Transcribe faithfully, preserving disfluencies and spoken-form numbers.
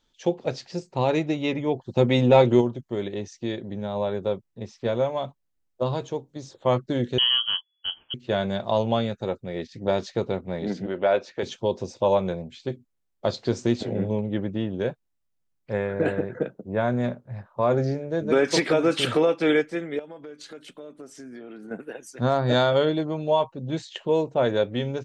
Çok açıkçası tarihi de yeri yoktu. Tabii illa gördük böyle eski binalar ya da eski yerler ama daha çok biz farklı ülke yani Almanya tarafına geçtik, Belçika tarafına Hı geçtik. hı, Bir Belçika çikolatası falan denemiştik. Açıkçası hiç hı hı. umduğum gibi değildi. Ee, yani haricinde de çok da bir Belçika'da şey. çikolata üretilmiyor ama Belçika çikolatası diyoruz nedense. Ha yani öyle bir muhabbet düz çikolatayla Bİ M'de